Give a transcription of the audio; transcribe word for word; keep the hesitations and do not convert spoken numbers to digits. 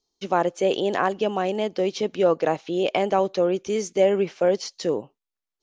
Schwarze in Allgemeine Deutsche Biographie and authorities there referred to.